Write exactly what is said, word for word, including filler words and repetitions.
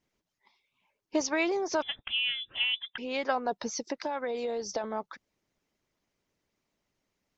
His readings of appeared on Pacifica Radio's Democracy.